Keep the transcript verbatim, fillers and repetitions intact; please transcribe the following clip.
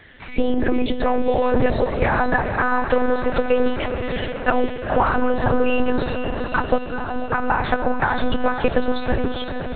Síndrome de trombose associada a trombocitopenia, são coágulos sanguíneos associados a baixa contagem de plaquetas no sangue.